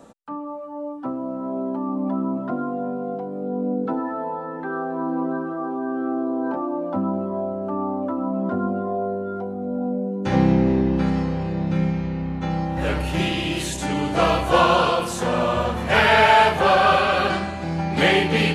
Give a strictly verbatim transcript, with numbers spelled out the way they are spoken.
keys to the vaults of heaven may be